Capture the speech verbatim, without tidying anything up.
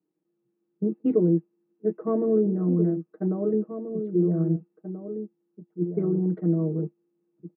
In Italy, they're commonly known as cannoli siciliani, Sicilian cannoli.